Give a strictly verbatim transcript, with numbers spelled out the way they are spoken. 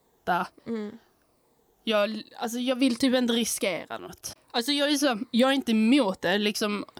Mm. Jag, alltså jag vill typ inte riskera något. Alltså jag är, så, jag är inte emot det. Liksom,